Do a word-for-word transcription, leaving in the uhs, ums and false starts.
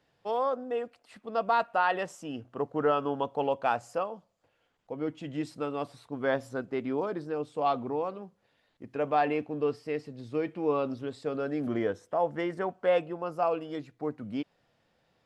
Tô meio que tipo na batalha, assim, procurando uma colocação. Como eu te disse nas nossas conversas anteriores, né? Eu sou agrônomo e trabalhei com docência há dezoito anos lecionando inglês. Talvez eu pegue umas aulinhas de português